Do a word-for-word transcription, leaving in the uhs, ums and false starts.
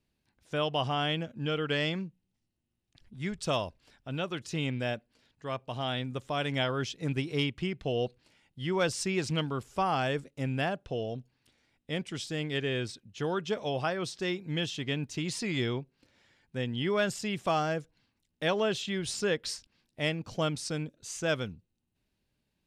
fell behind Notre Dame. Utah, another team that dropped behind the Fighting Irish in the A P poll. U S C is number five in that poll. Interesting, it is Georgia, Ohio State, Michigan, T C U, then U S C five, L S U six, and Clemson seven.